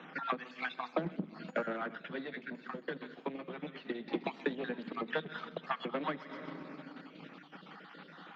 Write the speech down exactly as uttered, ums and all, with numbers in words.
faire des situations simples, euh, à travailler avec la mission locale, de ce qu'on a vraiment qui est conseillé à la mission locale, on peut vraiment